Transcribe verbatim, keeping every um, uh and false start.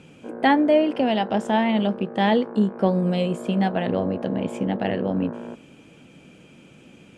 Tan débil que me la pasaba en el hospital y con medicina para el vómito, medicina para el vómito.